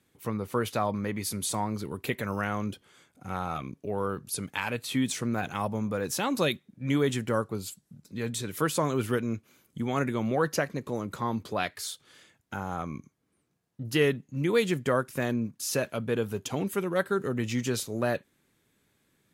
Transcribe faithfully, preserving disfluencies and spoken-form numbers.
from the first album, maybe some songs that were kicking around, um, or some attitudes from that album. But it sounds like New Age of Dark was, you know, you said the first song that was written, you wanted to go more technical and complex. Um, did New Age of Dark then set a bit of the tone for the record, or did you just let